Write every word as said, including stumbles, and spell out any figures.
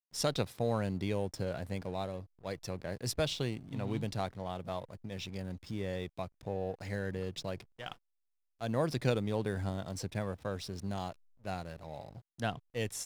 such a foreign deal to, I think, a lot of whitetail guys, especially, you know, mm-hmm. we've been talking a lot about like Michigan and P A, buckpole, heritage, like yeah. a North Dakota mule deer hunt on September first is not that at all. No. It's